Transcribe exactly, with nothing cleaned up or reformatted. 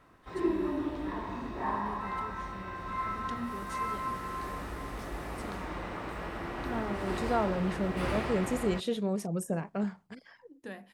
这个那个就是中国吃点的。啊，我知道了，你说的，我点击自己是什么，我想不起来了。对，